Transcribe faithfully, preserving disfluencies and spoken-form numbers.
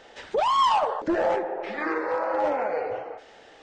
Woo!